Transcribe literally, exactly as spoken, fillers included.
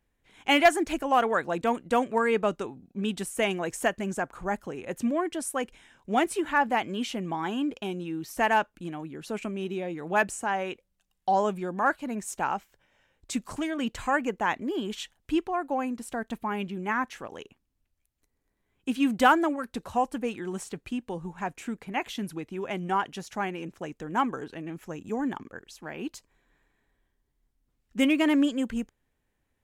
And it doesn't take a lot of work. Like, don't don't worry about the me just saying, like, set things up correctly. It's more just like, once you have that niche in mind and you set up, you know, your social media, your website, all of your marketing stuff to clearly target that niche, people are going to start to find you naturally. If you've done the work to cultivate your list of people who have true connections with you and not just trying to inflate their numbers and inflate your numbers, right? Then you're going to meet new people.